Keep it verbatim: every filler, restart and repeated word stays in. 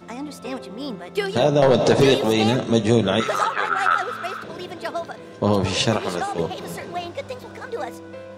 I understand what you mean, but do you? هذا هو التفريق بين مجهول العين وهو في الشرح مذكور.